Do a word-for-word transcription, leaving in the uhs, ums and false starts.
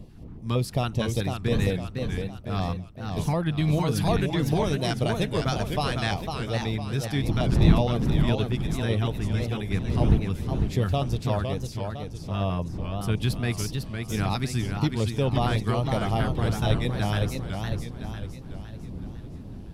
most contests most that he's been in. Been in. Um, um, it's hard to do more. It's hard to do more than that, but I think we're about to find out. I mean, this dude's about to be all over the field. If he can stay healthy, he's going to get pummeled with tons of targets. Um, so it just makes, you know, obviously people are still buying Gronk at a higher price tag in Dynasty.